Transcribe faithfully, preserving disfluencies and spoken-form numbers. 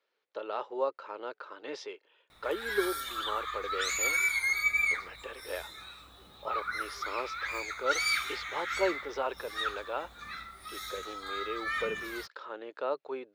तला हुआ खाना खाने से कई लोग बीमार पड़ गए हैं तो मैं डर गया और अपनी सांस थामकर इस बात का इंतजार करने लगा कि कहीं मेरे ऊपर भी इस खाने का कोई